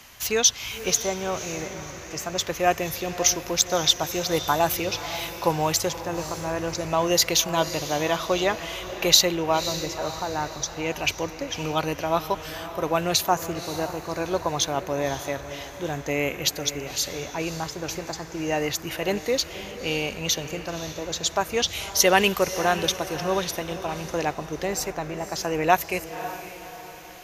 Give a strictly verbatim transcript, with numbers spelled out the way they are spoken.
Este año eh, prestando especial atención, por supuesto, a espacios de palacios, como este Hospital de Jornaleros de Maudes, que es una verdadera joya, que es el lugar donde se aloja la Consejería de Transporte, es un lugar de trabajo, por lo cual no es fácil poder recorrerlo como se va a poder hacer durante estos días. Eh, hay más de doscientas actividades diferentes, eh, en eso en ciento noventa y dos espacios, se van incorporando espacios nuevos, este año el Paraninfo de la Complutense, también la Casa de Velázquez.